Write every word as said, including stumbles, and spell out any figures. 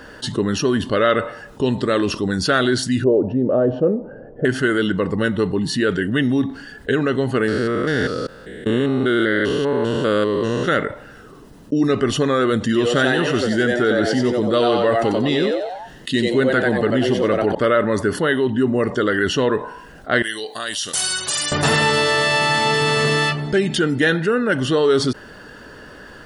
y comenzó a disparar contra los comensales, dijo Jim Ison, jefe del Departamento de Policía de Greenwood, en una conferencia. Una persona de veintidós años, residente del vecino condado de Bartholomew, quien cuenta con permiso para portar armas de fuego, dio muerte al agresor, agregó Ison. Peyton Gendron, acusado de asesinato